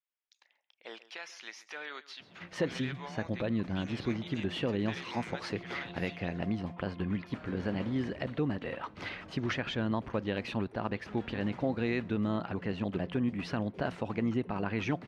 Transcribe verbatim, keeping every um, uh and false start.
Elle casse les stéréotypes. Celle-ci s'accompagne d'un dispositif de surveillance renforcé avec la mise en place de multiples analyses hebdomadaires. Si vous cherchez un emploi direction le Tarbes Expo Pyrénées Congrès, demain à l'occasion de la tenue du salon T A F organisé par la région,